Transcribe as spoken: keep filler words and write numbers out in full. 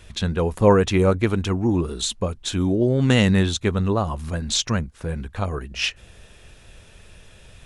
and authority are given to rulers, but to all men is given love and strength and courage.